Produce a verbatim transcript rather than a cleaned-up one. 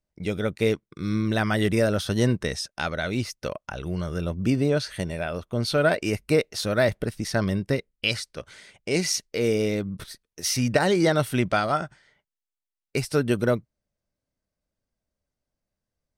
Yo creo que mmm, la mayoría de los oyentes habrá visto algunos de los vídeos generados con Sora, y es que Sora es precisamente esto. Es, eh, si DALL-E ya nos flipaba, esto yo creo